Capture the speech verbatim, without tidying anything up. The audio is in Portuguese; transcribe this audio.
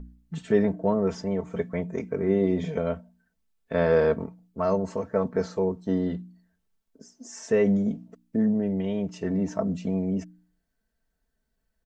De vez em quando, assim, eu frequento a igreja, é, mas eu não sou aquela pessoa que segue firmemente ali, sabe, de ir em missa